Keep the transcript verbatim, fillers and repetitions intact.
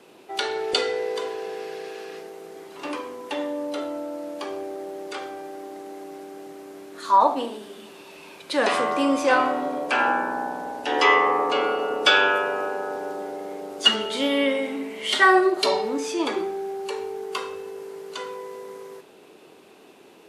好比这束丁香，几枝山红杏，